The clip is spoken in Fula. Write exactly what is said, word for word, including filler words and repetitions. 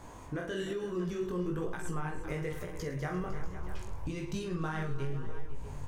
natal lewru jiwtondu dow asman e nder feccere jamma ina tiimi maayo dendu